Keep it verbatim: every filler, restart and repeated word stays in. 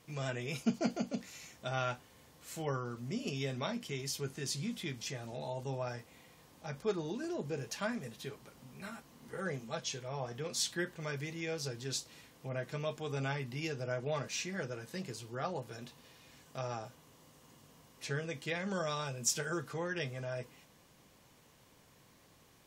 money. uh, for me, in my case, with this YouTube channel, although I, I put a little bit of time into it, but not very much at all. I don't script my videos. I just, when I come up with an idea that I want to share that I think is relevant, uh, turn the camera on and start recording, and I